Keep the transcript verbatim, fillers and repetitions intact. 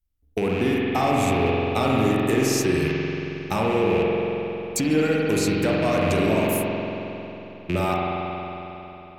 ụdị azụ a na-ese anwụrụ tinyere osikapa jollof na